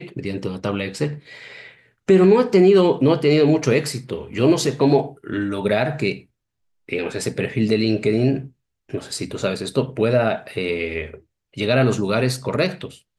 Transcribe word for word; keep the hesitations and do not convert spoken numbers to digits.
mediante una tabla Excel, pero no ha tenido, no ha tenido mucho éxito. Yo no sé cómo lograr que, digamos, ese perfil de LinkedIn, no sé si tú sabes esto, pueda eh, llegar a los lugares correctos.